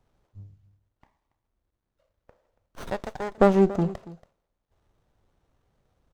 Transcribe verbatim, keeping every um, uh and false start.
Что такое пожитник?